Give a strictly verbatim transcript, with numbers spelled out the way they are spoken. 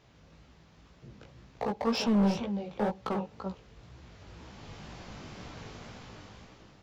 коко шанель окко